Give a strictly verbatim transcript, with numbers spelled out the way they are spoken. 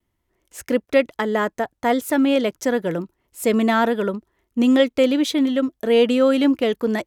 scripted അല്ലാത്ത തത്സമയ ലെക്ചറുകളും സെമിനാറുകളും നിങ്ങൾ ടെലിവിഷനിലും റേഡിയോയിലും കേൾക്കുന്ന